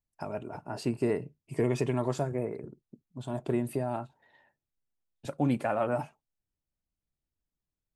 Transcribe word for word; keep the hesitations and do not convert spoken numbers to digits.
a verla. Así que y creo que sería una cosa que, o sea, una experiencia o sea, única, la verdad.